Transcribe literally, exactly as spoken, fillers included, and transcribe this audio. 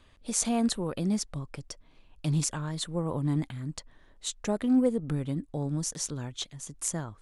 His hands were in his pocket, and his eyes were on an ant, struggling with a burden almost as large as itself.